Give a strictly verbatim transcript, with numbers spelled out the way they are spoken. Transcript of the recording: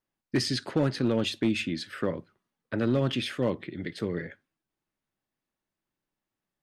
This is quite a large species of frog, and the largest frog in Victoria.